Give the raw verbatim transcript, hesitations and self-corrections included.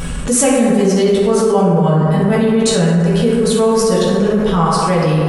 The second visit was a long one, and when he returned, the kid was roasted and little past ready.